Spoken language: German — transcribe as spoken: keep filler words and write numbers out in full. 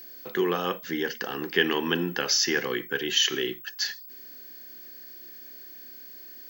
Cordula wird angenommen, dass sie räuberisch lebt.